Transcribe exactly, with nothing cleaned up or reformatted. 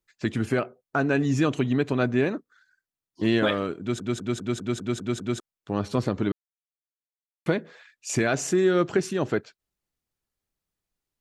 C'est que tu peux faire analyser, entre guillemets, ton A D N. Et ouais. euh, dos, dos, dos, dos, dos, dos, dos, dos, pour l'instant, c'est un peu les... C'est assez euh, précis, en fait.